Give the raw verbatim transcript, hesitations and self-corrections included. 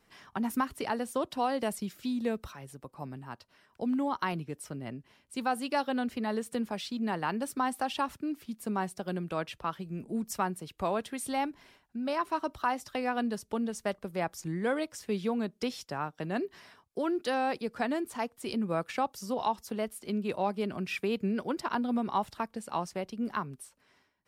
Und das macht sie alles so toll, dass sie viele Preise bekommen hat. Um nur einige zu nennen. Sie war Siegerin und Finalistin verschiedener Landesmeisterschaften, Vizemeisterin im deutschsprachigen U zwanzig Poetry Slam, mehrfache Preisträgerin des Bundeswettbewerbs Lyrics für junge Dichterinnen. Und äh, ihr Können zeigt sie in Workshops, so auch zuletzt in Georgien und Schweden, unter anderem im Auftrag des Auswärtigen Amts.